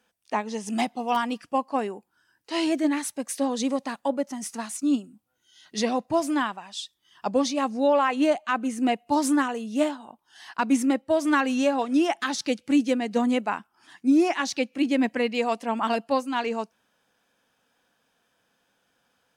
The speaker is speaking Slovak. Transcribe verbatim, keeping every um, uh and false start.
Takže sme povolaní k pokoju. To je jeden aspekt z toho života obecenstva s ním. Že ho poznávaš. A Božia vôľa je, aby sme poznali jeho. Aby sme poznali jeho nie až keď prídeme do neba. Nie až keď prídeme pred jeho trón, ale poznali ho